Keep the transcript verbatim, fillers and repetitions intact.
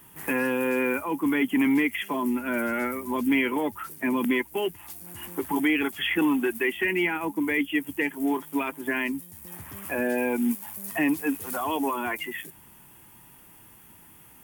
Uh, ook een beetje een mix van uh, wat meer rock en wat meer pop. We proberen de verschillende decennia ook een beetje vertegenwoordigd te laten zijn. Uh, en het allerbelangrijkste is